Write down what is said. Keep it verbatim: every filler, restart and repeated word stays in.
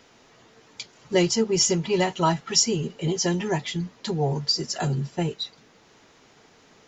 Later we simply let life proceed in its own direction towards its own fate.